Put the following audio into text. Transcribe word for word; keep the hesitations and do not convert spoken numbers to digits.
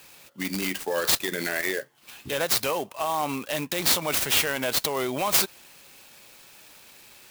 we need for our skin and our hair. Yeah, that's dope. Um, and thanks so much for sharing that story. Once